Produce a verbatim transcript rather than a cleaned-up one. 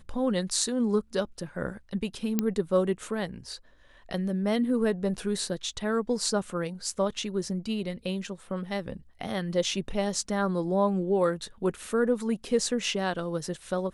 opponents soon looked up to her and became her devoted friends, and the men who had been through such terrible sufferings thought she was indeed an angel from heaven, and as she passed down the long wards would furtively kiss her shadow as it fell